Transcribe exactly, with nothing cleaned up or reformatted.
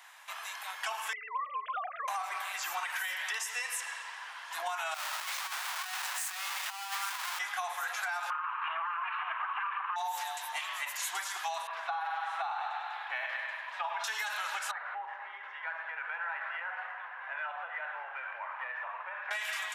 Couple things is you want to create distance. You want to call for a travel ball and, and switch the ball from side to side. Okay? So I'm going to show you guys what it looks like full speed so you guys can get a better idea. And then I'll tell you guys a little bit more. Okay? So I'm going to penetrate.